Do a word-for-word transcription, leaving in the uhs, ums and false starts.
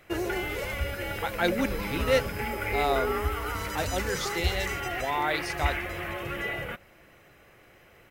I, I wouldn't hate it. Um, I understand why Scott